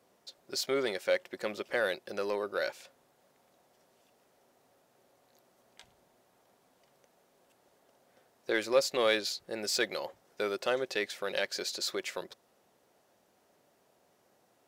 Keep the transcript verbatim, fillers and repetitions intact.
The smoothing effect becomes apparent in the lower graph. There is less noise in the signal, though the time it takes for an axis to switch from